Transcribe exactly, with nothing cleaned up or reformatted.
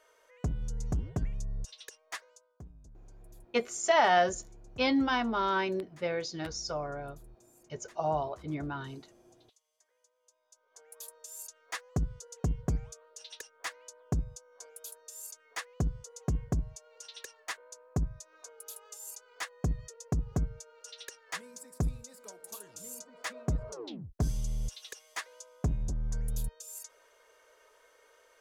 It says, "In my mind, there's no sorrow." It's all in your mind.